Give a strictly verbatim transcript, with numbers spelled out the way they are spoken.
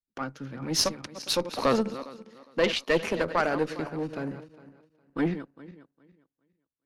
Pra tu ver, mas só, só por causa do, da estética da parada eu fiquei com vontade. Manja não, manja não.